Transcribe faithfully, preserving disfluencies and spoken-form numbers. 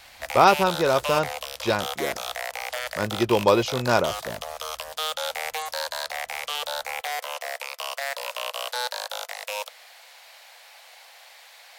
بعد هم که رفتن جنگل، من دیگه دنبالشون نرفتم.